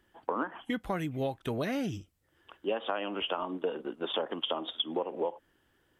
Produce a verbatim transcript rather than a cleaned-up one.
Your party walked away. Yes, I understand the, the, the circumstances and what it was.